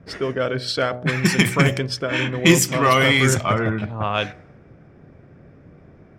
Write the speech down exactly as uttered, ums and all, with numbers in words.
Still got his saplings and Frankenstein in the world. He's growing his own. God.